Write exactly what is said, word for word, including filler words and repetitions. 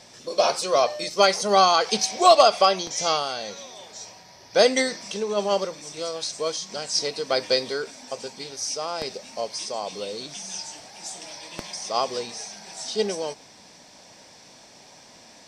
Robots are up. It's my Sarah. It's robot finding time. Bender can do a with a squash not centered by Bender on the other side of Sawblaze. Sawblaze. Can do